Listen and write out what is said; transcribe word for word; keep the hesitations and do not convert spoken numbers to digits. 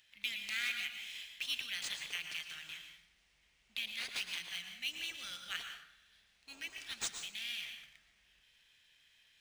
เดือนหน้าเนี่ยพี่ดูแลสถานการณ์แกตอนเนี้ยเดือนหน้าแต่งงานไปไม่ไม่เวิร์กว่ะมึงไม่มีความสุขแน่